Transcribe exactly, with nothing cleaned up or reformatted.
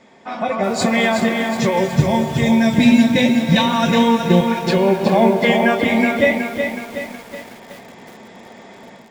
हर घर सुने आज जो भौंके नबी के यारों को, जो भौंके नबी के